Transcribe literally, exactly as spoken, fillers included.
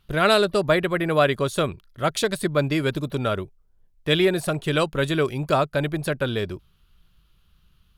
ప్రాణాలతో బయటపడిన వారి కోసం రక్షక సిబ్బంది వెతుకుతున్నారు. తెలియని సంఖ్యలో ప్రజలు ఇంకా కనిపించటల్లేదు.